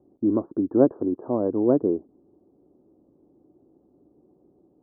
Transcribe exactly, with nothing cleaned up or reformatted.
You must be dreadfully tired already.